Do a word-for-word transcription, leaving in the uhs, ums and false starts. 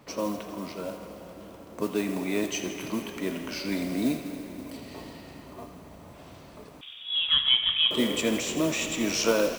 W początku, że podejmujecie trud pielgrzymi. W tej wdzięczności, że